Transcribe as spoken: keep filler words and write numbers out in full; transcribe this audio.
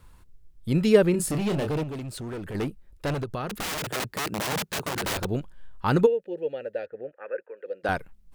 இந்தியாவின் சிறிய நகரங்களின் சூழல்களை தனது பார்வையாளர்களுக்கு நகர்த்த கொண்டதாகவும் அனுபவபூர்வமானதாகவும் அவர் கொண்டு வந்தார்.